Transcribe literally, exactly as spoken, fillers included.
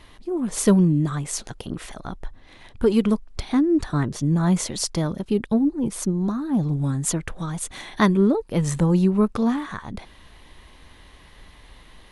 You are so nice-looking, Philip, but you'd look ten times nicer still if you'd only smile once or twice and look as though you were glad."